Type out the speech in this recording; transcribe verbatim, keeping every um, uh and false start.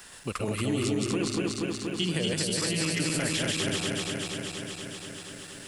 But when he was in prison, he had sixteen infections.